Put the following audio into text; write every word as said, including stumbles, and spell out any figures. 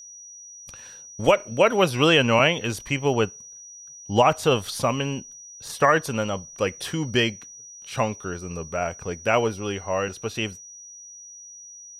What what was really annoying is people with lots of summon starts and then a, like two big chunkers in the back. Like that was really hard, especially if